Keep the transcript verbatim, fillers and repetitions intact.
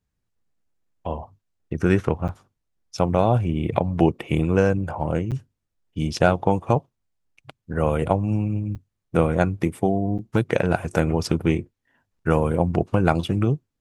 Ồ, thì tôi tiếp tục ha. Sau đó thì ông Bụt hiện lên hỏi vì sao con khóc. Rồi ông rồi anh tỷ phu mới kể lại toàn bộ sự việc. Rồi ông Bụt mới lặn xuống nước.